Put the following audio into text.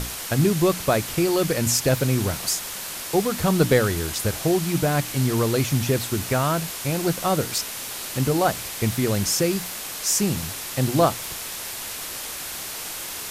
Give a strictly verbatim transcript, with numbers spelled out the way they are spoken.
a new book by Caleb and Stephanie Rouse. Overcome the barriers that hold you back in your relationships with God and with others, and delight in feeling safe, seen, and loved.